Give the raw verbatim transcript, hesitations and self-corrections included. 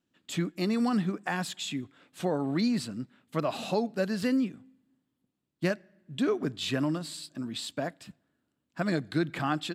to anyone who asks you for a reason for the hope that is in you. Yet do it with gentleness and respect, having a good conscience,